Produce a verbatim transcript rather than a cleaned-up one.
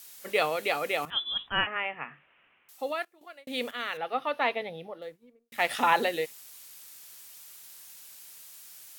เดี๋ยวเดี๋ยวเดี๋ยวให้ค่ะเพราะว่าทุกคนในทีมอ่านแล้วก็เข้าใจกันอย่างนี้หมดเลยพี่ไม่มีใครค้านอะไรเลย